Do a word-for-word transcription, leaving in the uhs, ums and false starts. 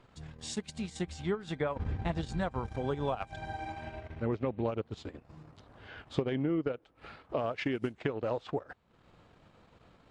sixty-six years ago and has never fully left. There was no blood at the scene. So they knew that uh, she had been killed elsewhere.